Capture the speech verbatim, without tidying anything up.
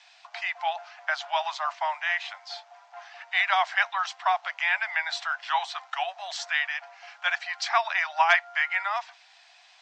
people, as well as our foundations. Adolf Hitler's propaganda minister Joseph Goebbels stated that if you tell a lie big enough,